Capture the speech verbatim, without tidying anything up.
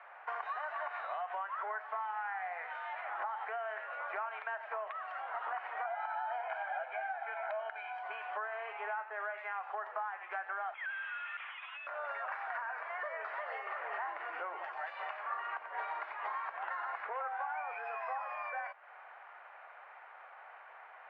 Up on course five. Tonka, Johnny Mesko against Jacoby. Team Bray, get out there right now. Course five, you guys are up. Go. Quarterfinals in the front.